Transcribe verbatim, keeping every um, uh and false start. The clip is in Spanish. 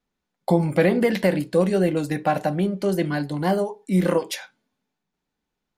Comprende el territorio de los departamentos de Maldonado y Rocha.